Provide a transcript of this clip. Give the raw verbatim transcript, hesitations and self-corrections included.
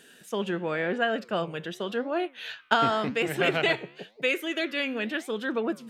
Soldier Boy, or as I like to call him, Winter Soldier Boy. Um, basically, they're, basically they're doing Winter Soldier, but what's